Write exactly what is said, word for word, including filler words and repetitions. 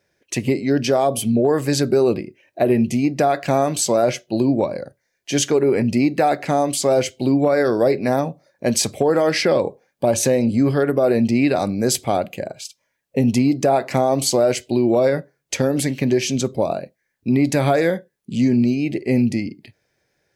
to get your jobs more visibility at Indeed.com slash Blue Wire. Just go to Indeed.com slash Blue Wire right now and support our show by saying you heard about Indeed on this podcast. Indeed.com slash Blue Wire. Terms and conditions apply. Need to hire? You need Indeed.